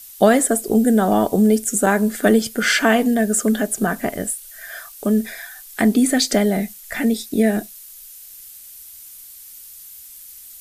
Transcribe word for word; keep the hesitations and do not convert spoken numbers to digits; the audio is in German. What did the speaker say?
äußerst ungenauer, um nicht zu sagen völlig bescheidener Gesundheitsmarker ist. Und an dieser Stelle kann ich ihr